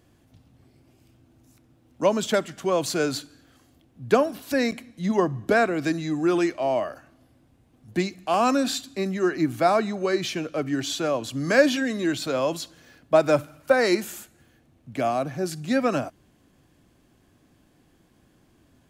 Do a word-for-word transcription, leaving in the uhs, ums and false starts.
Romans chapter twelve says, don't think you are better than you really are. Be honest in your evaluation of yourselves, measuring yourselves by the faith God has given us.